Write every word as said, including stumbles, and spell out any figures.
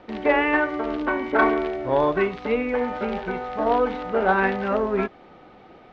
again. For they say old teeth is false, but I know it.